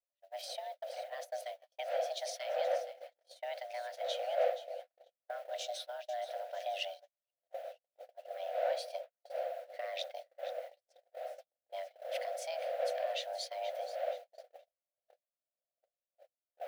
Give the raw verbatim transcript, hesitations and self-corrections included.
Во все это прекрасно знает две тысячи советов. Все это для вас очевидно, но очень сложно это воплотить в жизнь. Мои гости, каждый, я в конце их спрашиваю советы.